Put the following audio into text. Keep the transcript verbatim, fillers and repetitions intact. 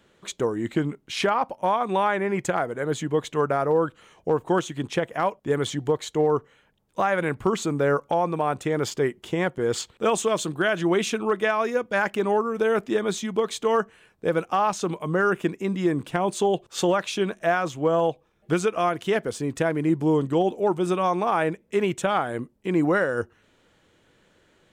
Bookstore. You can shop online anytime at M S U bookstore dot org, or of course you can check out the M S U Bookstore live and in person there on the Montana State campus. They also have some graduation regalia back in order there at the M S U Bookstore. They have an awesome American Indian Council selection as well. Visit on campus anytime you need blue and gold, or visit online anytime, anywhere.